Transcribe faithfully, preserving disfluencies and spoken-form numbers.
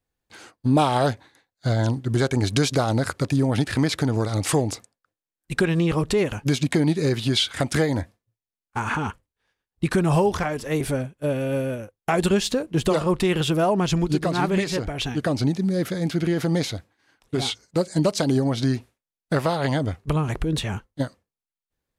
Maar uh, de bezetting is dusdanig dat die jongens niet gemist kunnen worden aan het front. Die kunnen niet roteren. Dus die kunnen niet eventjes gaan trainen. Aha. Die kunnen hooguit even uh, uitrusten. Dus dan ja. roteren ze wel, maar ze moeten daarna weer inzetbaar zijn. Je kan ze niet even één, twee, drie even missen. Dus ja. dat, en dat zijn de jongens die ervaring hebben. Belangrijk punt, ja. ja.